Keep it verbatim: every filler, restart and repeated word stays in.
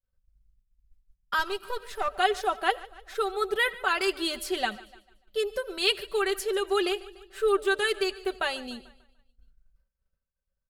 আমি খুব সকাল সকাল সমুদ্রের পাড়ে গিয়েছিলাম, কিন্তু মেঘ করেছিল বলে সূর্যোদয় দেখতে পাইনি।